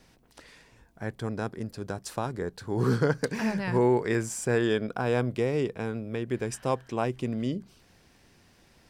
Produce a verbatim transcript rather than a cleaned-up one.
I turned up into that faggot who who is saying I am gay, and maybe they stopped liking me.